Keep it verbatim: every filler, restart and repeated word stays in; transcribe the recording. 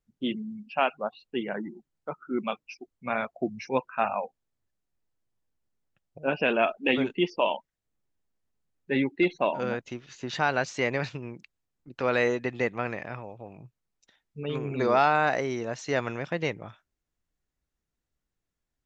ทีมชาติรัสเซียอยู่ก็คือมามาคุมชั่วคราวแล้วเสร็จแล้วในยุคที่สองในยุคที่สองเออทีมทีมชาติรัสเซียนี่มันมีตัวอะไรเด่นๆบ้างเนี่ยโอ้โหผมไม่มีหรือว่าไอ้รัสเซียมันไม่ค่อยเด่นวะ